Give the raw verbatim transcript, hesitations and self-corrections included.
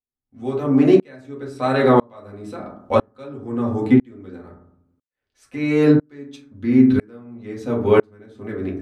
वो था mini Casio पे सारे गामा पाधा निसा और कल होना होगी ट्यून बजाना। स्केल, पिच, बीट, रिदम, ये सब वर्ड्स मैंने सुने भी नहीं।